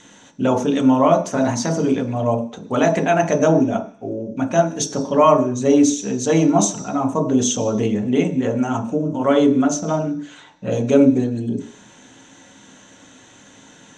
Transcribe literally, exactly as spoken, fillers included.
لو في الامارات فانا هسافر الامارات، ولكن انا كدوله ومكان استقرار زي زي مصر انا هفضل السعوديه. ليه؟ لان هكون قريب مثلا، آه، جنب